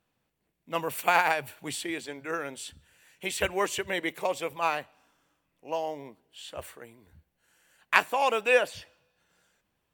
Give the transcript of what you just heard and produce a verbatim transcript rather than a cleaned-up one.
Number five, we see his endurance. He said, worship me because of my long suffering. I thought of this.